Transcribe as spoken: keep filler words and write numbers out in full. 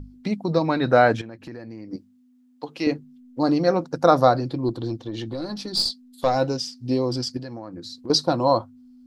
pico da humanidade naquele anime. Porque o anime é travado entre lutas entre gigantes, fadas, deuses e demônios. O Escanor